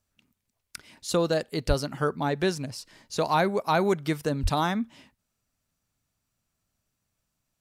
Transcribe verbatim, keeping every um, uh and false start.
so that it doesn't hurt my business. So I, w- I would give them time